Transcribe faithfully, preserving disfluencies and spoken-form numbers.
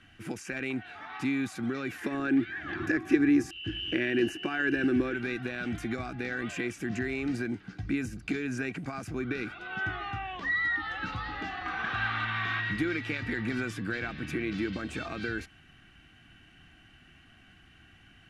setting, do some really fun activities and inspire them and motivate them to go out there and chase their dreams and be as good as they can possibly be. Doing a camp here gives us a great opportunity to do a bunch of other